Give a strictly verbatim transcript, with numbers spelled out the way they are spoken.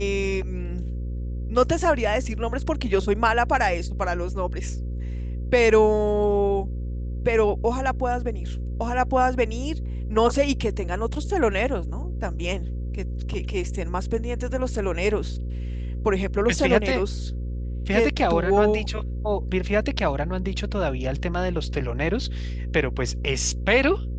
Eh, no te sabría decir nombres porque yo soy mala para eso, para los nombres. Pero, pero ojalá puedas venir. Ojalá puedas venir, no sé, y que tengan otros teloneros, ¿no? También, que, que, que estén más pendientes de los teloneros. Por ejemplo, los pues fíjate, teloneros. Fíjate que, que ahora tuvo... no han dicho, oh, fíjate que ahora no han dicho todavía el tema de los teloneros, pero pues espero